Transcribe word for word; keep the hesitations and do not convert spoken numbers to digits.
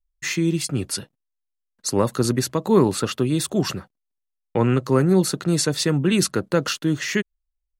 ресницы. Славка забеспокоился, что ей скучно. Он наклонился к ней совсем близко, так что их щеки